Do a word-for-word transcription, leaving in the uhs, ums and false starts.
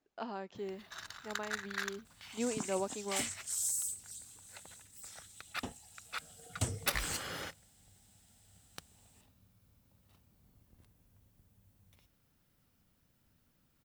Uh, okay. Never mind, we new in the working world.